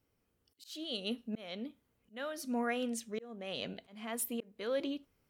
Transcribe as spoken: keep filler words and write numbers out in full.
She, Min, knows Moraine's real name and has the ability